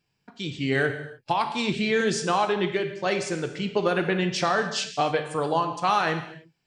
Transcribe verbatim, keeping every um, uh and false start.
hockey here. Hockey here is not in a good place, and the people that have been in charge of it for a long time